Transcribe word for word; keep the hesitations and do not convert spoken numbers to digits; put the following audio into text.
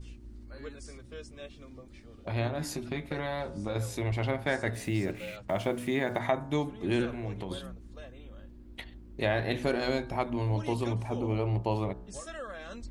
هي نفس الفكرة بس مش عشان فيها تكسير، عشان فيها تحدب غير منتظم. يعني ايه الفرق بين التحدب المنتظم والتحدب الغير منتظم؟